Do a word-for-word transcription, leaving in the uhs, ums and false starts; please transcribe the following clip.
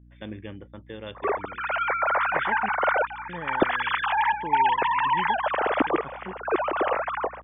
الافلام الجامده. فانت ايه رايك في الفيلم ده؟ انا شايف ان خطوه جديده